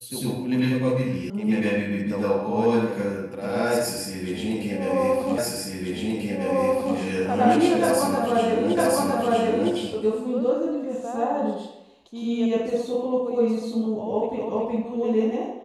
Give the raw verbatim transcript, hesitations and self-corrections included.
seu público com a bebida. Quem bebe bebida alcoólica, traz cervejinha, quem bebe cervejinha, quem bebe refrigerante, eu fui em dois aniversários que a pessoa colocou isso no Open, open Cooler, né?